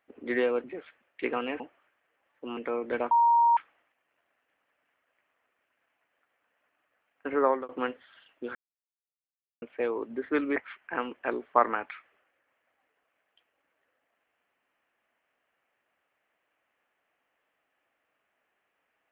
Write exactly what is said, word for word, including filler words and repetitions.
Did you ever just click on it? Comment out that. This is all documents you have to save. This will be X M L format.